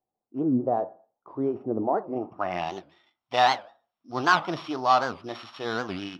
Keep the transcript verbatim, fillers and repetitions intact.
in that creation of the marketing plan that we're not going to see a lot of necessarily